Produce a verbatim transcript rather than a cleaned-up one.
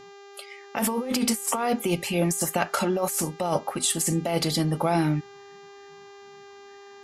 I've already described the appearance of that colossal bulk which was embedded in the ground.